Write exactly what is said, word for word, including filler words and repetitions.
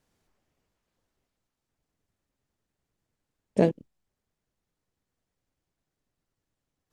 Tal-